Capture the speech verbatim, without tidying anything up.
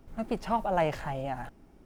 รับผิดชอบอะไรใครอ่ะ